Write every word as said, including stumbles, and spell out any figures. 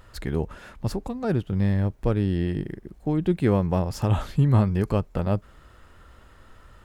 ですけど、まあ、そう考えるとね、やっぱりこういう時はまあサラリーマンでよかったな。